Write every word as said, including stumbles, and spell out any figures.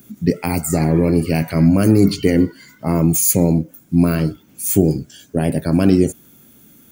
the ads that are running here. I can manage them um, from my phone, right? I can manage it